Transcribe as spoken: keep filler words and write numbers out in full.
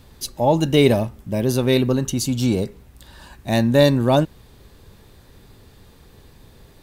all the data that is available in T C G A and then run